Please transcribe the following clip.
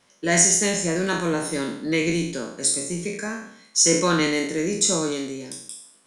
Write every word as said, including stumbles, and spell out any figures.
La existencia de una población negrito específica se pone en entredicho hoy en día.